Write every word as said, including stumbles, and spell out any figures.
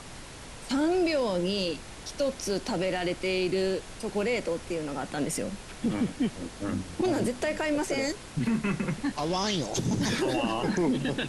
さんびょうにひとつ食べられているチョコレートっていうのがあったんですよ。こんなん絶対買いません？合わんよ。